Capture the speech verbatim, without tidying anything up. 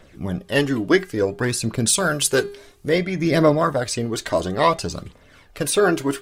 when Andrew Wakefield raised some concerns that maybe the M M R vaccine was causing autism, concerns which